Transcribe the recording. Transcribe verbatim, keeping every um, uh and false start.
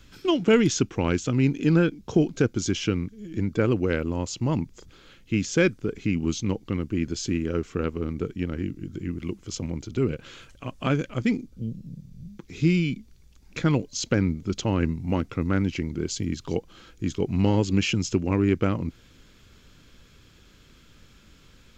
Not very surprised. I mean, in a court deposition in Delaware last month, he said that he was not going to be the C E O forever, and that, you know, he, he would look for someone to do it. I, I think he cannot spend the time micromanaging this. He's got he's got Mars missions to worry about, and